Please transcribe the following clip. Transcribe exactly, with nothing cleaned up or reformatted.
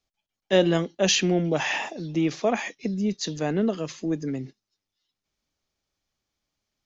Ala acmumeḥ d yifṛeḥ i d-yettbanen ɣef wudem-im.